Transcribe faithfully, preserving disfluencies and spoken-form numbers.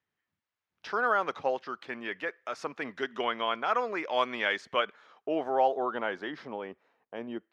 turn around the culture? Can you get uh, something good going on, not only on the ice, but overall organizationally? And you